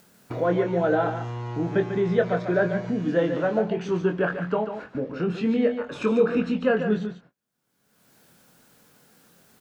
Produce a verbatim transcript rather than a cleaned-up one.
Croyez-moi là, vous vous faites plaisir parce que là du coup vous avez vraiment quelque chose de percutant. Bon, je me suis mis sur mon critical, je me suis...